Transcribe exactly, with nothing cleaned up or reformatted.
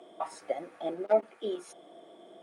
Austin and northeast